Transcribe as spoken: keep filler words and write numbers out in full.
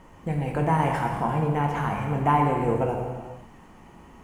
ยังไงก็ได้ครับขอให้นิน่าถ่ายให้มันได้เร็วๆก็แล้ว